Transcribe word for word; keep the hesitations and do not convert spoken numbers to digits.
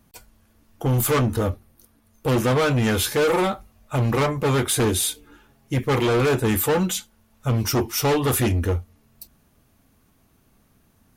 Confronta, pel davant i esquerra, amb rampa d'accés, i per la dreta i fons, amb subsòl de finca.